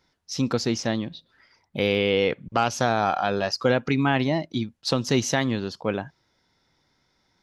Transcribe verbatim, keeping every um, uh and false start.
cinco o seis años. Eh, vas a, a la escuela primaria y son seis años de escuela.